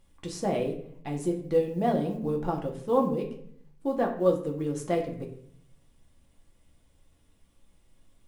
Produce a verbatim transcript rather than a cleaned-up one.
To say, as if Durnmelling were part of Thornwick, for that was the real state of the